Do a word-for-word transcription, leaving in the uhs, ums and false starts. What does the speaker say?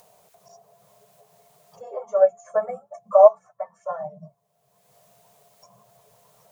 He enjoyed swimming, golf and flying.